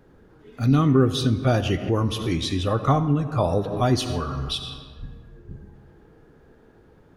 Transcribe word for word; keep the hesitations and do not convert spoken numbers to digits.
A number of sympagic worm species are commonly called ice worms.